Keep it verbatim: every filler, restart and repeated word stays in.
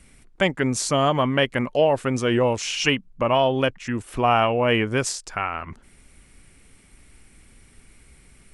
Thinking some of making orphans of your sheep, but I'll let you fly away this time.